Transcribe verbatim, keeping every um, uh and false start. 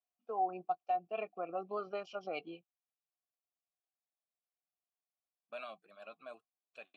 o impactante recuerdas vos de esa serie? Bueno, primero me gustaría